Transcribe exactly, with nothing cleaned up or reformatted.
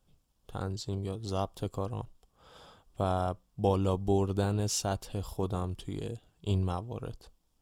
تنظیم یا ضبط کارام و بالا بردن سطح خودم توی این موارد.